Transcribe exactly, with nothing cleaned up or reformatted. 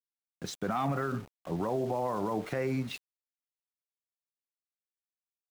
a speedometer, a roll bar, a roll cage,